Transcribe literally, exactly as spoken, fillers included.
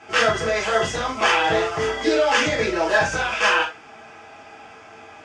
Nerves may hurt somebody. You don't hear me, though, that's a high.